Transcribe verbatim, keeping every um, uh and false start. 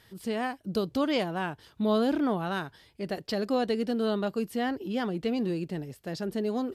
Zea, dotorea da, modernoa da, eta txaleko bat egiten dudan bakoitzean, ia maitemindu egiten naiz. Eta esan zen egun,